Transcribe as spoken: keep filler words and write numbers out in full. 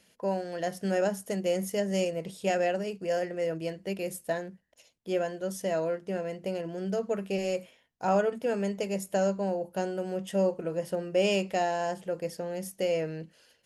con las nuevas tendencias de energía verde y cuidado del medio ambiente que están llevándose ahora últimamente en el mundo, porque ahora últimamente que he estado como buscando mucho lo que son becas, lo que son este